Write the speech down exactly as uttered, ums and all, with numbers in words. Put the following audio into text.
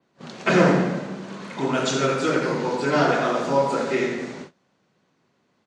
con un'accelerazione proporzionale alla forza che